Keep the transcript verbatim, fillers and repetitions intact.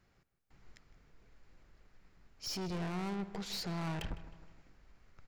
сериал гусар